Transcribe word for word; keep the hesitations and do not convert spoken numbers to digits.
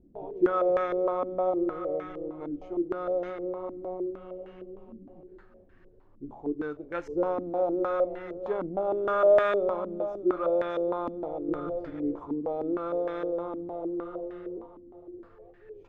جمع شدم خودت قسم جهان صورت میخورم